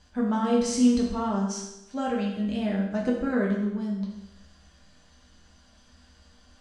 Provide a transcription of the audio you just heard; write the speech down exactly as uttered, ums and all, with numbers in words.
Her mind seemed to pause, fluttering in air like a bird in the wind.